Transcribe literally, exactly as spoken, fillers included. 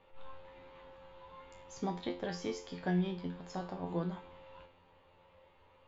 смотреть российские комедии двадцатого года